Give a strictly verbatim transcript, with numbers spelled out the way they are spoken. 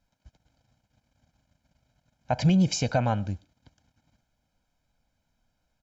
Отмени все команды.